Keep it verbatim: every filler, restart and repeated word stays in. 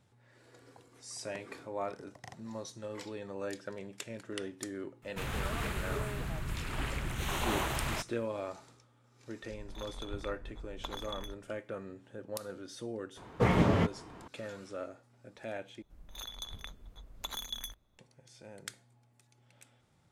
sank a lot, most notably in the legs. I mean, you can't really do anything right now. He still uh, retains most of his articulation in his arms. In fact, on one of his swords, his cannon's uh, attached. He, like I said.